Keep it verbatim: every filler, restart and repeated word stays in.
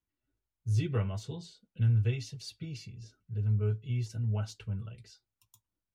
Zebra mussels, an invasive species, live in both East and West Twin Lakes.